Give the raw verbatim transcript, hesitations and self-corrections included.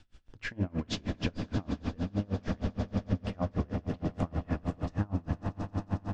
the train on which he had just come had been a mail train, and calculated that he would find half the town there.